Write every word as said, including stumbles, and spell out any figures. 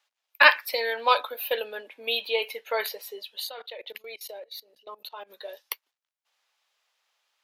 Actin and microfilament-mediated processes were subject of research since long time ago.